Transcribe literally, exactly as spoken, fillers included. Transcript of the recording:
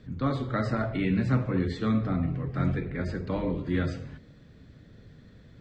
en toda su casa y en esa proyección tan importante que hace todos los días